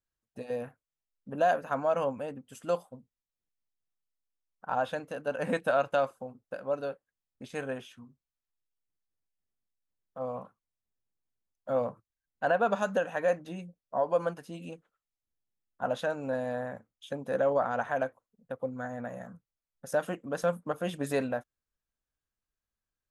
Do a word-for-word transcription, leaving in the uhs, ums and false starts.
ت- لا بتحمرهم، ايه دي، بتسلخهم عشان تقدر ايه تقرطفهم ت- برضه تشيل ريشهم. اه. اه. انا بقى بحضر الحاجات دي عقبال ما انت تيجي، علشان آه، عشان تروق على حالك وتاكل معانا يعني. بس ما في بس ما فيش بزلة.